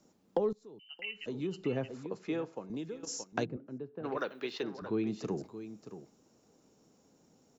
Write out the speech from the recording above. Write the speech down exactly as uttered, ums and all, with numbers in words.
Also, I used to have a fear for needles. I can understand what a patient is going through.